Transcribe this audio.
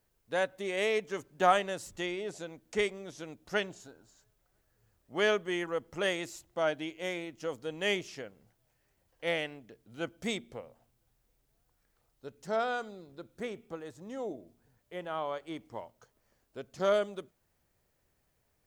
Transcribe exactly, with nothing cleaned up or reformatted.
that the age of dynasties and kings and princes will be replaced by the age of the nation and the people. The term the people is new in our epoch. The term the